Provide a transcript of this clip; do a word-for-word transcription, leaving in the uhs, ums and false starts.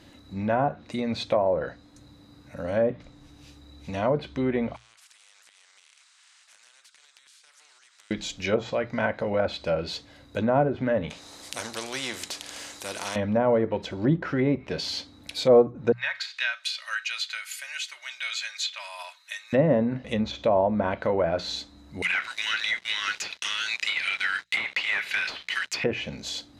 not the installer. All right, now it's booting off the NVMe, and then it's going to do several reboots just like Mac O S does, but not as many. I'm relieved that I am now able to recreate this. So the next steps are just to finish the Windows install and then install Mac O S, whatever one you want, on the other A P F S partitions.